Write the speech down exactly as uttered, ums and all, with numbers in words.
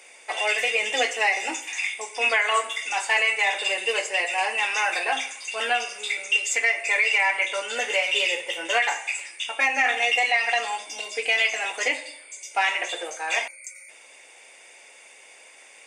Already വെന്ത് വെച്ചതായിരുന്നു. ഉപ്പും വെള്ളവും മസാലയും ചേർത്ത് വെന്ത് വെച്ചതായിരുന്നു. അത് നമ്മളുണ്ടല്ലോ ഒന്ന് മിക്സിയുടെ ചെറിയ ജാറിലിട്ട് ഒന്ന് ഗ്രൈൻഡ് ചെയ്തെടുത്തിട്ടുണ്ട് കേട്ടോ. അപ്പോൾ എന്താ പറയുന്നത്, ഇതെല്ലാം കൂടെ മൂപ്പിക്കാനായിട്ട് നമുക്കൊരു പാൻ അടുപ്പത്ത് വെക്കാവേ.